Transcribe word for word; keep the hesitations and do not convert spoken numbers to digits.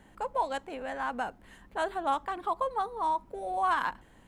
ก็ปกติเวลาแบบเราทะเลาะกันเขาก็มาง้อกูอ่ะ